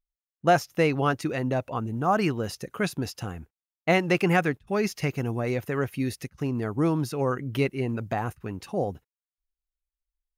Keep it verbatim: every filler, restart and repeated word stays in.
lest they want to end up on the naughty list at Christmas time. And they can have their toys taken away if they refuse to clean their rooms or get in the bath when told.